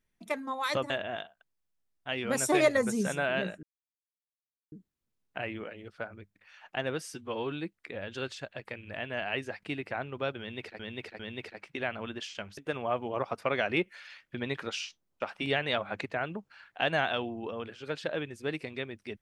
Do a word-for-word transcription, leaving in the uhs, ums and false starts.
كان موعدها. آه ايوه انا بس هي فاهم، بس لذيذة انا لذيذة. ايوه ايوه فاهمك. انا بس بقول لك اشغال شقه كان انا عايز احكي لك عنه بقى، بما انك بما انك بما انك حكيتي لي عن اولاد الشمس جدا، وهب- وهروح اتفرج عليه بما انك رشحتيه يعني او حكيتي عنه. انا او او اشغال شقه بالنسبه لي كان جامد جدا.